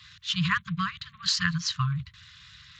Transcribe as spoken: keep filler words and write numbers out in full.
She had the bite and was satisfied.